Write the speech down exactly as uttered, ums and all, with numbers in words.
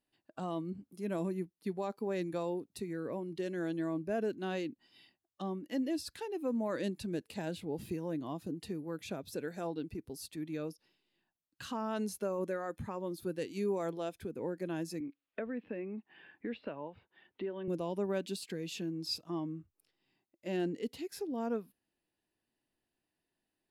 Um, you know, you, you walk away and go to your own dinner in your own bed at night. Um, and there's kind of a more intimate, casual feeling often to workshops that are held in people's studios. Cons, though, there are problems with it. You are left with organizing everything yourself, dealing with all the registrations. Um, and it takes a lot of